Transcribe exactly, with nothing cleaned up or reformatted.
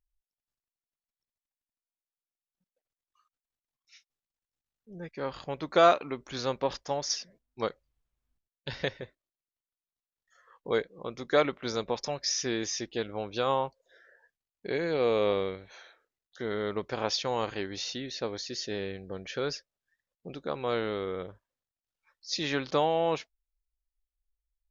D'accord. En tout cas, le plus important, c'est... Ouais. Ouais. En tout cas, le plus important, c'est c'est qu'elles vont bien et euh, que l'opération a réussi. Ça aussi, c'est une bonne chose. En tout cas, moi, euh, si j'ai le temps, je